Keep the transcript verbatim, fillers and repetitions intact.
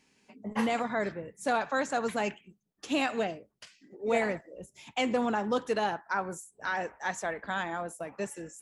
Never heard of it. So at first I was like, can't wait. Where yeah. is this? And then when I looked it up, I was, I, I started crying. I was like, this is,